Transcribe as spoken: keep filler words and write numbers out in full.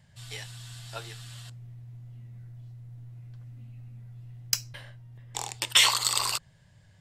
Yeah, love you.